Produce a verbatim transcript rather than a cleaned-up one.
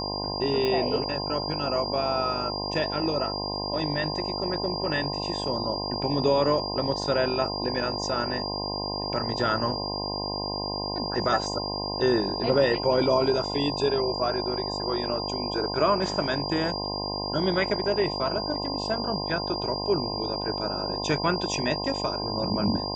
E non è Ok. proprio una roba... Cioè, allora, ho in mente che come componenti ci sono il pomodoro, la mozzarella, le melanzane, il parmigiano E e basta. basta. E, e E, vabbè, e e poi quindi l'olio da friggere o vari odori che si vogliono aggiungere. Però onestamente non mi è mai capitato di farla perché mi sembra un piatto troppo lungo da preparare. Cioè, quanto ci metti a farlo normalmente?